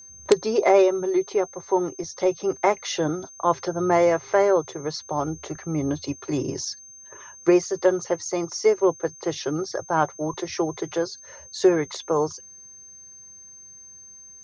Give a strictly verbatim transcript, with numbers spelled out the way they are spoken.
The D A in Maluti-Apofung is taking action after the mayor failed to respond to community pleas. Residents have sent several petitions about water shortages, sewage spills,